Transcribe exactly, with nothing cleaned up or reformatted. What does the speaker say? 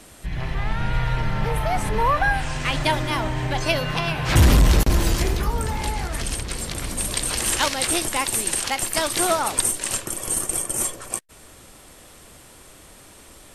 Is this normal? I don't know, but who cares? Oh, my pin factory! That's so cool!